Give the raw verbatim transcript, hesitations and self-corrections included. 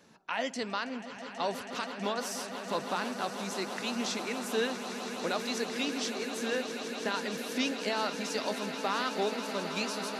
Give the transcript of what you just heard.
alte Mann auf Patmos verbannt auf diese griechische Insel. Und auf dieser griechischen Insel, da empfing er diese Offenbarung von Jesus